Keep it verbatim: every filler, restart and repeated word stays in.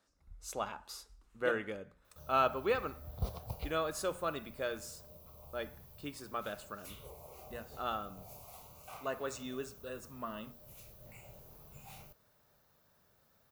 slaps. Very yeah. good. Uh, but we haven't, you know, it's so funny because, like, Keeks is my best friend. Yes. Um, Likewise, you is, is mine.